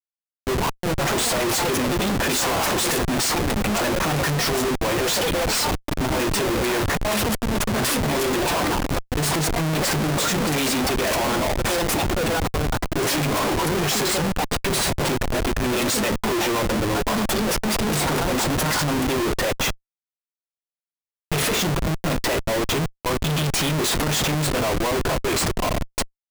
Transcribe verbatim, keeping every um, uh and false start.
precise given increased loss stiffness and uncontrolled wider segments related to the rear capacity near the tongue. This design makes it super easy to get on and off. The female cooler system offers seventy-five degree instant closure on the middle one. This provides maximum view retention. Efficient technology, or E D T, was first used in a World Cup race department.